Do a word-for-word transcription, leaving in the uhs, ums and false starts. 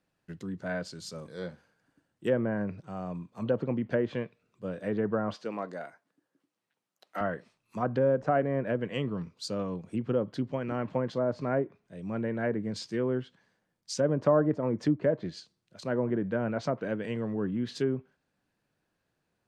three passes. So, yeah, yeah man, um, I'm definitely going to be patient, but A J. Brown's still my guy. All right. My dud tight end, Evan Ingram. So he put up two point nine points last night, a Monday night against Steelers. Seven targets, only two catches. That's not going to get it done. That's not the Evan Ingram we're used to.